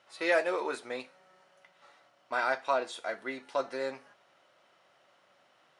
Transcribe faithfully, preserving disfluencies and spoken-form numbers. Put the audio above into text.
So yeah, I knew it was me. My iPod, is, I re-plugged it in.